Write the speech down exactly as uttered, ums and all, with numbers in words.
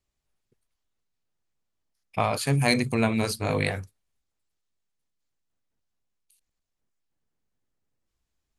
اه، شايف الحاجات دي كلها مناسبة أوي يعني.